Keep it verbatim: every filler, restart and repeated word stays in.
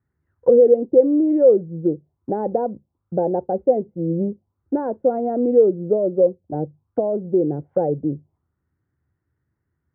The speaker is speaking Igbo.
Ohere nke mmiri ozuzo na-adaba na pasentị iri, na-atụ anya mmiri ozuzo ọzọ na Tọsde na Fraịde.